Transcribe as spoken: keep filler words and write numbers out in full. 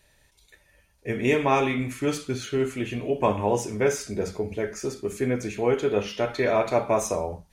Im ehemaligen fürstbischöflichen Opernhaus im Westen des Komplexes befindet sich heute das Stadttheater Passau.